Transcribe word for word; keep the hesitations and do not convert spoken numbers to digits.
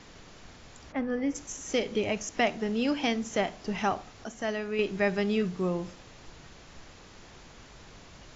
Analysts said they expect the new handset to help accelerate revenue growth.